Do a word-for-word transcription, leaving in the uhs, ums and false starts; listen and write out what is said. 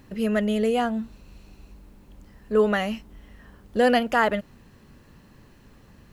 เพียงวันนี้หรือยังรู้ไหมเรื่องนั้นกลายเป็น